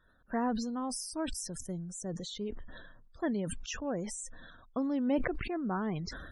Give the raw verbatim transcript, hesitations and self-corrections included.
"Crabs and all sorts of things," said the sheep. "Plenty of choice. Only make up your mind.